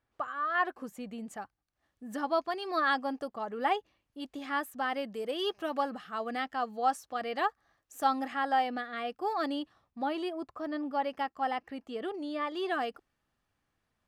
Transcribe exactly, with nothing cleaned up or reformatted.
अपार खुसी दिन्छ जब पनि म आगन्तुकहरूलाई इतिहासबारे धेरै प्रबल भावनाका वश परेर सङ्ग्रहालयमा आएको अनि मैले उत्खनन गरेका कलाकृतिहरू नियालिरहेको।